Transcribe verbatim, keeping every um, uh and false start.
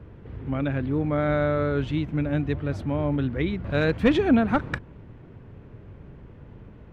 معناها اليوم جيت من ان ديبلاسمون من البعيد، تفاجئنا الحق.